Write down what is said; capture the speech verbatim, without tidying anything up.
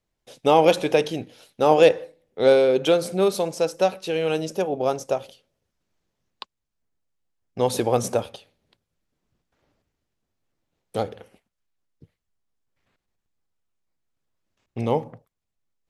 Non, en vrai, je te taquine. Non, en vrai, euh, Jon Snow, Sansa Stark, Tyrion Lannister ou Bran Stark? Non, c'est Bran Stark. Ouais. Non?